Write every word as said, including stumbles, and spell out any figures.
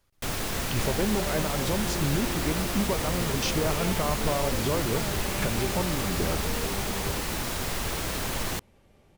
Die Verwendung einer ansonsten nötigen, überlangen und schwer handhabbaren Säule kann so vermieden werden.